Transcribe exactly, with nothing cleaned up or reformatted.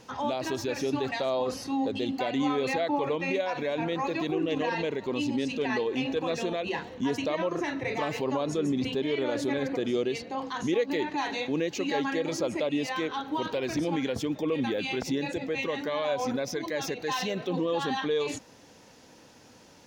la Asociación de Estados del Caribe. O sea, Colombia realmente tiene un enorme reconocimiento en lo internacional y estamos transformando el Ministerio de Relaciones Exteriores. Mire que un hecho que hay que resaltar y es que fortalecimos Migración Colombia. El presidente Petro acaba de asignar cerca de setecientos nuevos empleos